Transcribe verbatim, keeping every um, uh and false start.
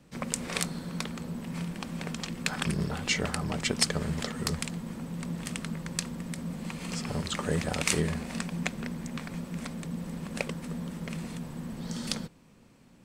I'm not sure how much it's coming through. Sounds great out here.